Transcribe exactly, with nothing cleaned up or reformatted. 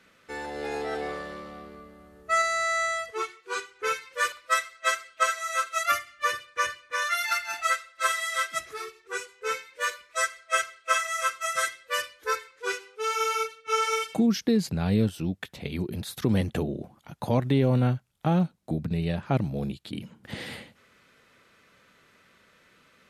Kužde znajo zvuk teju instrumentov, akordeona a gubneje harmoniki.